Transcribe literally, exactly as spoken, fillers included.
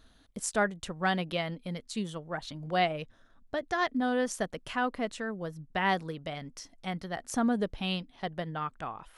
It started to run again in its usual rushing way, but Dot noticed that the cow catcher was badly bent and that some of the paint had been knocked off.